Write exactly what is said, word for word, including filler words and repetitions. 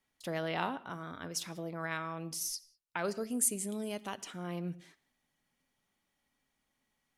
Australia. Uh, I was traveling around. I was working seasonally at that time.